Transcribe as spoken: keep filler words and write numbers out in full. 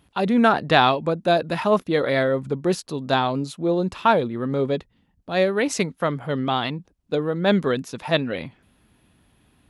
I do not doubt but that the healthier air of the Bristol Downs will entirely remove it, by erasing from her mind the remembrance of Henry.